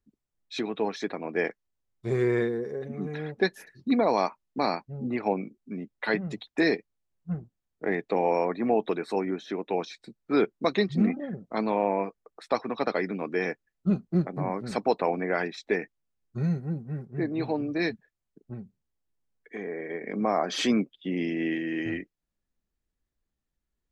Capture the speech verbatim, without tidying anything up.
仕事をしてたので、へえ。で、今は、まあ、うん、日本に帰ってきて、うんうん、えっと、リモートでそういう仕事をしつつ、まあ、現地に、うん、あの、スタッフの方がいるので、うんうんうんうん、あの、サポーターをお願いして、で、日本で、うん、えー、まあ、新規